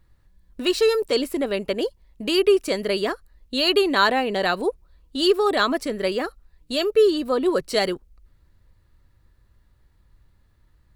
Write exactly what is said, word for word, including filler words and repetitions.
విషయం తెలిసిన వెంటనే DD. Chandraiah, AD. Narayana Rao, EO. Ramachandraiah, ఎం.పి.ఈ.ఓ.లు వచ్చారు.